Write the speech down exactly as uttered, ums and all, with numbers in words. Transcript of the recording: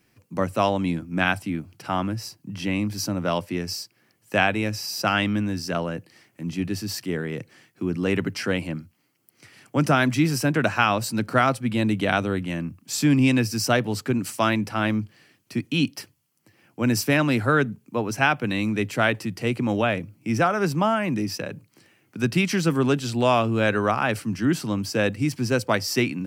Bartholomew, Matthew, Thomas, James the son of Alphaeus, Thaddeus, Simon the Zealot, and Judas Iscariot, who would later betray him. One time, Jesus entered a house, and the crowds began to gather again. Soon he and his disciples couldn't find time to eat. When his family heard what was happening, they tried to take him away. "He's out of his mind," they said. But the teachers of religious law who had arrived from Jerusalem said, "He's possessed by Satan.